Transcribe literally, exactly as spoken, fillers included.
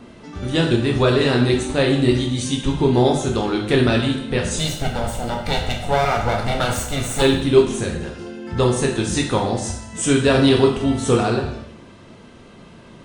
vient de dévoiler un extrait inédit d'Ici tout commence dans lequel Malik persiste dans son enquête et croit avoir démasqué celle qui l'obsède. Dans cette séquence, ce dernier retrouve Solal,